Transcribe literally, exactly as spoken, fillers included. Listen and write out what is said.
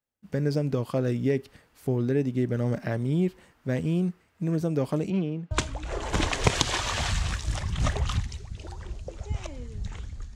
بنویسم داخل یک فولدر دیگه به نام امیر و این اینو بنویسم داخل این